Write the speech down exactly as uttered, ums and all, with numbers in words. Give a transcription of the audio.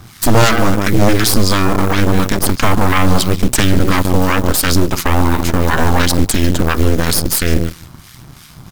to that, like, you know, this is a, a way to look at some compromise as we continue to go forward. This isn't the final. I'm sure we'll always continue to review this and see